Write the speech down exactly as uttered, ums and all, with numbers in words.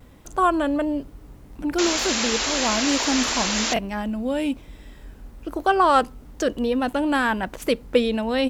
ตอนนั้นมันมันก็รู้สึกดีเพราะว่ามีคนขอมันแต่งงานนะเว้ยแล้วกูก็รอจุดนี้มาตั้งนานอ่ะสิบปีนะเว้ย